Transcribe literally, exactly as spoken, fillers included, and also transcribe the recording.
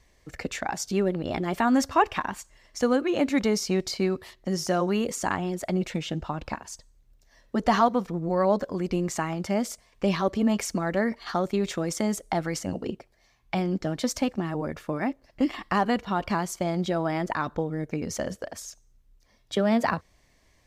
could trust, you and me. And I found this podcast. So let me introduce you to the Zoe Science and Nutrition Podcast. With the help of world-leading scientists, they help you make smarter, healthier choices every single week. And don't just take my word for it. Avid podcast fan Joanne's Apple review says this. Joanne's Apple